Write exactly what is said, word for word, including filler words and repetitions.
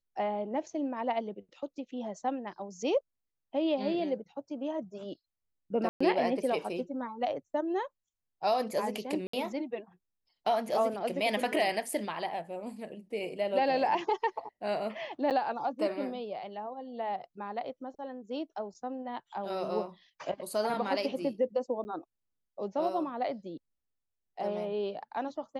آه نفس المعلقة اللي بتحطي فيها سمنة أو زيت هي هي اللي امم بتحطي بيها الدقيق، طب بمعنى ايه بقى إن أنت لو تفرق في ايه؟ حطيتي معلقة سمنة اه انت قصدك علشان الكميه. توزني بينهم. اه انت اه قصدك أنا قصدي الكميه، انا فاكره الكمية. نفس المعلقه، فاهمه؟ قلت ايه لا العلاقه لا لا يعني. اه اه لا لا أنا قصدي تمام. الكمية، اللي هو ال- معلقة مثلا زيت أو سمنة اه أو اه آه أنا قصادها بحط معلقه حتة دي. زبدة صغننة قصادها اه معلقة دقيق. تمام. آه، انا شخصيا